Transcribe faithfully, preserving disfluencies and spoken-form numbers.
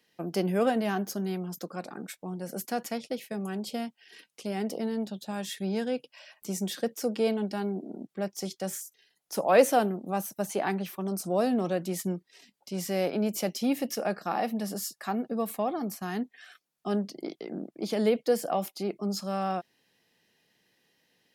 Den Hörer in die Hand zu nehmen, hast du gerade angesprochen. Das ist tatsächlich für manche KlientInnen total schwierig, diesen Schritt zu gehen und dann plötzlich das zu äußern, was, was sie eigentlich von uns wollen oder diesen, diese Initiative zu ergreifen. Das ist, kann überfordernd sein. Und ich erlebe das auf die, unserer